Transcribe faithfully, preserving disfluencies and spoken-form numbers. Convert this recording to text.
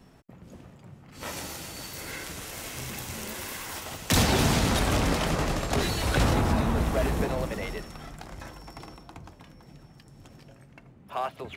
The threat has been eliminated. Hostiles